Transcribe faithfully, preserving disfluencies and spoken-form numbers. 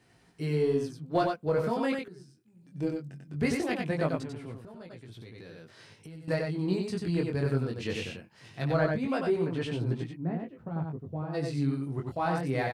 is what what a filmmaker, the, the best thing I can think of in terms of a filmmaker's perspective is that you need to be a bit of a magician. And what I mean by being a magician is magic, magic craft requires you, requires the actor